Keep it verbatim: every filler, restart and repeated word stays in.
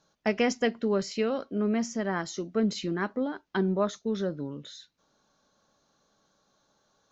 Aquesta actuació només serà subvencionable en boscos adults.